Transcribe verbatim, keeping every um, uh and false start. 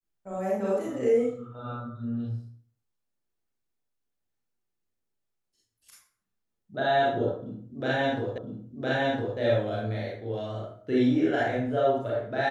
Rồi anh đố tiếp đi. Ờ, ba của ba của ba của Tèo là mẹ của Tí là em dâu, vậy ba